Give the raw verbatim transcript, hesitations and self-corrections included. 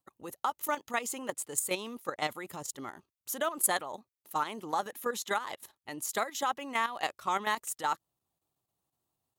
with upfront pricing that's the same for every customer. So don't settle. Find love at first drive and start shopping now at CarMax dot com.